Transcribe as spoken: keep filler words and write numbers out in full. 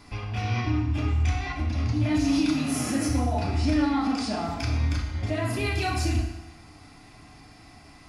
Jeden kibic z zespołu Zielona Husza. Teraz wielkie okrzyki.